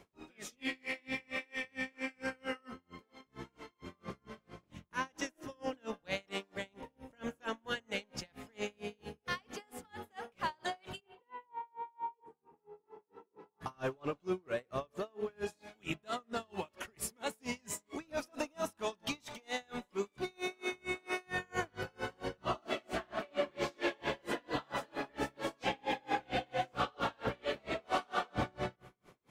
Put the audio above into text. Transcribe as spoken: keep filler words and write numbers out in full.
I just want a wedding ring from someone named Jeffrey. I just want some colored earrings. I want a Blu-ray of The Wiz. We don't know what Christmas is. We have something else called Gishgam Flufir.